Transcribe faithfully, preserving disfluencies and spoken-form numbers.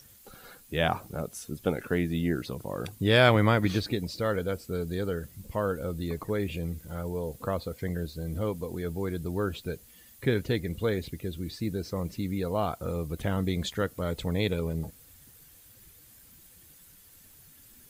Yeah, that's it's been a crazy year so far. Yeah, we might be just getting started. That's the, the other part of the equation. Uh, we'll cross our fingers and hope, but we avoided the worst that could have taken place, because we see this on T V a lot, of a town being struck by a tornado, and